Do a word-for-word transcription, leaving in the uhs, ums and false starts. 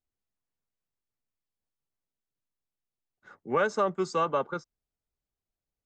Ouais, c'est un peu ça. Bah après,